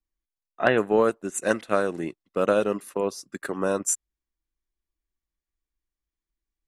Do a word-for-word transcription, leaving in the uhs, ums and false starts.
I avoid this entirely, but I don't force the commands.